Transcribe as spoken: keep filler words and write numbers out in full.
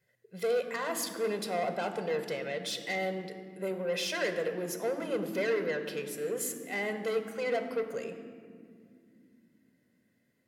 They asked Grunenthal about the nerve damage, and they were assured that it was only in very rare cases, and they cleared up quickly.